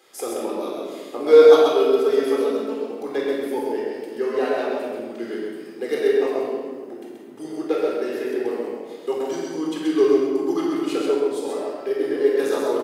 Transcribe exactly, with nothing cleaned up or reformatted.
sant Allah xam nga am dafa yëfa la ku nekk foofee yow yaa ngi am bu mu dëgër nekk day am bu mu dagal day fekk woon donc di ko ci biir loolu ku bëgg a dund chercher ko soxla day indi ay désaccord